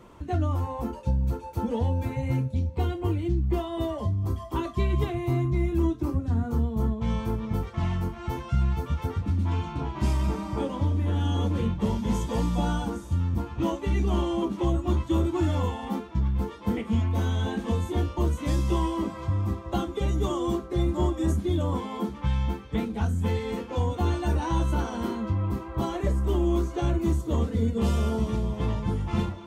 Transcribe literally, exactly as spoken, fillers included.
Puro mexicano limpio, aquí en el otro lado. Pero me agüito mis compas, lo digo por mucho orgullo. Mexicano cien por ciento, también yo tengo mi estilo. Véngase toda la raza para escuchar mis corridos.